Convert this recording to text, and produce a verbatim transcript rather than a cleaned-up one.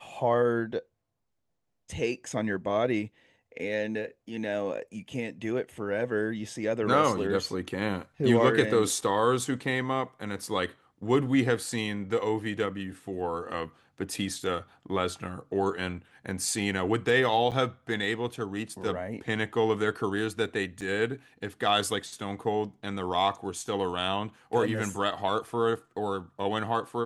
hard takes on your body, and you know you can't do it forever. You see other No, you wrestlers definitely can't. who You look are at those in stars who came up, and it's like, would we have seen the O V W four of Batista, Lesnar, Orton, and Cena? Would they all have been able to reach the right. pinnacle of their careers that they did if guys like Stone Cold and The Rock were still around, or even Goodness. Bret Hart for, or Owen Hart for